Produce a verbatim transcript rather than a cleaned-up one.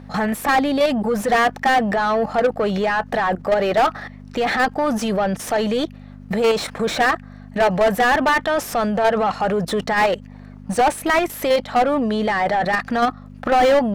भन्सालीले गुजरातका गाउँहरूको यात्रा गरेर त्यहाँको जीवनशैली, वेशभूषा र बजारबाट सन्दर्भहरू जुटाए, जसलाई सेटहरू मिलाएर राख्न प्रयोग